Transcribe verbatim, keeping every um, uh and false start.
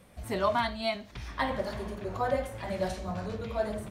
זה לא מעניין. אני פתחתי תיק בקודקס, אני הגשתי מועמדות בקודקס,